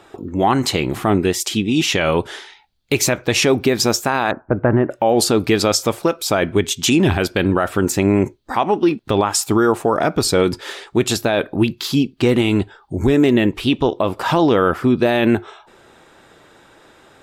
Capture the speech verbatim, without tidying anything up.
wanting from this T V show. Except the show gives us that, but then it also gives us the flip side, which Gina has been referencing probably the last three or four episodes, which is that we keep getting women and people of color who then